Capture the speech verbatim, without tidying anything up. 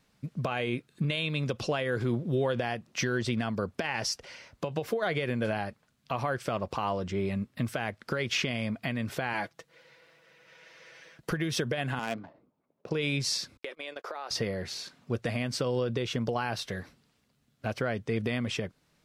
by naming the player who wore that jersey number best. But before I get into that, a heartfelt apology, and in fact, great shame. And in fact, producer Benheim, please get me in the crosshairs with the Han Solo Edition blaster. That's right, Dave Damashek